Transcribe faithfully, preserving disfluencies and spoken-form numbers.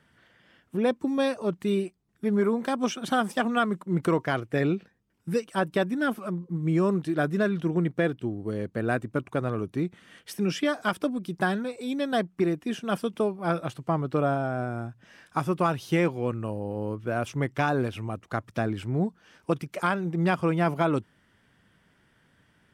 βλέπουμε ότι δημιουργούν κάπως σαν να φτιάχνουν ένα μικρό καρτέλ και αντί να μειώνουν, αντί να λειτουργούν υπέρ του πελάτη, υπέρ του καταναλωτή, στην ουσία αυτό που κοιτάνε είναι να υπηρετήσουν αυτό το, ας το πάμε τώρα, αυτό το αρχαίγωνο, ας πούμε, κάλεσμα του καπιταλισμού, ότι αν μια χρονιά βγάλω